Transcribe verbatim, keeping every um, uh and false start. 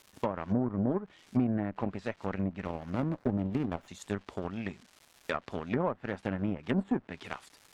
Bara mormor, min kompis Ekorren i granen och min lilla syster Polly. Ja, Polly har förresten en egen superkraft.